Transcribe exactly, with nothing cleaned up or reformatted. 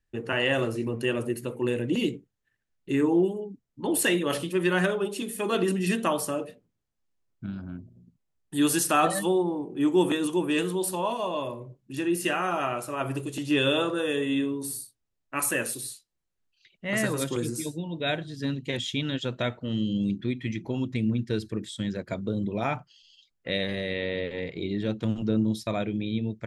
alimentar elas e manter elas dentro da coleira ali, eu não sei. Eu acho que a gente vai virar realmente feudalismo digital, sabe? Uhum. E os estados É, vão, e o governo, os governos vão só gerenciar, sei lá, a vida cotidiana e os acessos a é, eu certas acho que eu vi em coisas. algum lugar dizendo que a China já está com o intuito de como tem muitas profissões acabando lá, é, eles já estão dando um salário mínimo